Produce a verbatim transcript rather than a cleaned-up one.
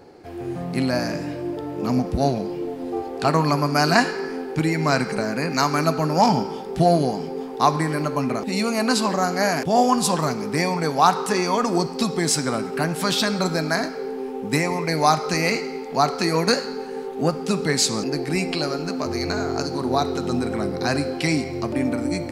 இல்லை நம்ம போவோம். கடவுள் நம்ம மேலே பிரியமாக இருக்கிறாரு, நாம் என்ன பண்ணுவோம்? போவோம் அப்படின்னு என்ன பண்ணுறாங்க? இவங்க என்ன சொல்கிறாங்க? போவோம்னு சொல்கிறாங்க. தேவனுடைய வார்த்தையோடு ஒத்து பேசுகிறாங்க. கன்ஃபெஷன்றது என்ன? தேவனுடைய வார்த்தையை வார்த்தையோடு ஒத்து பேசுவது. இந்த கிரீக்கில் வந்து பார்த்தீங்கன்னா அதுக்கு ஒரு வார்த்தை தந்திருக்கிறாங்க, அறிக்கை அப்படின்றதுக்கு